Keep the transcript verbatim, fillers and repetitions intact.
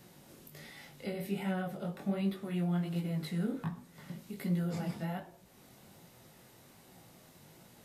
If you have a point where you want to get into, you can do it like that.